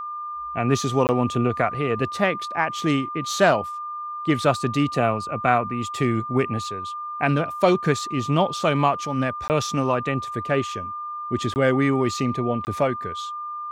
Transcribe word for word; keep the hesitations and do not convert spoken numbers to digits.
And this is what I want to look at here. The text actually itself gives us the details about these two witnesses. And the focus is not so much on their personal identification, which is where we always seem to want to focus.